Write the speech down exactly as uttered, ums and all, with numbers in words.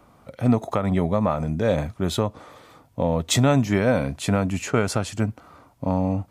해놓고 가는 경우가 많은데, 그래서 어, 지난주에 지난주 초에 사실은 어,